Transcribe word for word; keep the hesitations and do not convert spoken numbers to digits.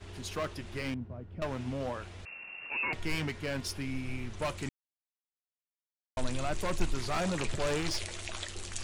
constructed game by Kellen Moore. Game against the Buccaneers, and I thought the design of the plays